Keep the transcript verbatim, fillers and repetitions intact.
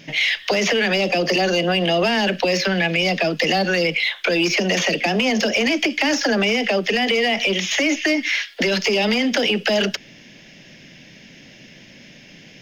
Puede ser una medida cautelar de no innovar, puede ser una medida cautelar de prohibición de acercamiento. En este caso, la medida cautelar era el cese de hostigamiento y perturbación